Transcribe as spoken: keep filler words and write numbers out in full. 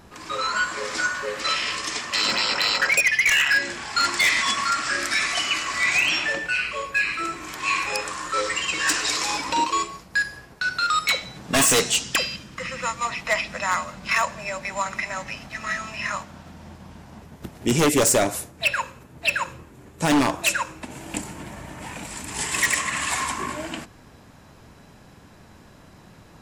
Message. This is our most desperate hour. Help me, Obi-Wan Kenobi. You're my only hope. Behave yourself. Time out.